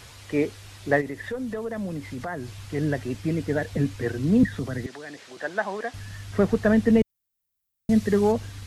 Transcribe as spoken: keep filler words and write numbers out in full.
que la Dirección de Obra Municipal, que es la que tiene que dar el permiso para que puedan ejecutar las obras, fue justamente en el que entregó